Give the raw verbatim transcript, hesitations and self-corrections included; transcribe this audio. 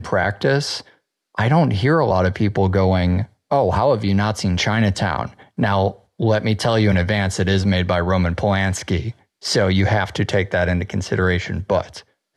practice, I don't hear a lot of people going, oh, how have you not seen Chinatown? Now, let me tell you in advance, it is made by Roman Polanski, so you have to take that into consideration. But